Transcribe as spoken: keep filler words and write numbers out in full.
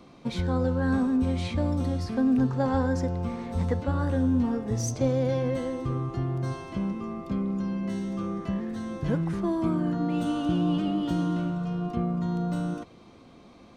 A shawl around your shoulders from the closet at the bottom of the stairs. Look for